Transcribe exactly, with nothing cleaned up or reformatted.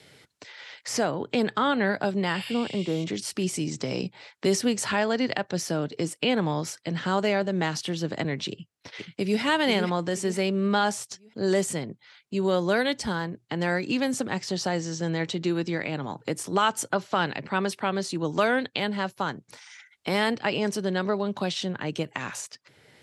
So, in honor of National Endangered Species Day, this week's highlighted episode is animals and how they are the masters of energy. If you have an animal, this is a must listen. You will learn a ton, and there are even some exercises in there to do with your animal. It's lots of fun. I promise, promise you will learn and have fun. And I answer the number one question I get asked.